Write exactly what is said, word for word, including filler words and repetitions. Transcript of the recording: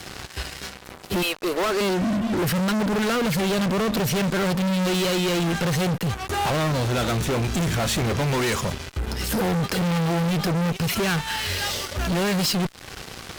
Y igual que los Fernando por un lado y la sevillana por otro, siempre los he tenido ahí, ahí, ahí presente. Hablamos de la canción Hija, si me pongo viejo. Es un tema muy bonito, muy especial. Yo desde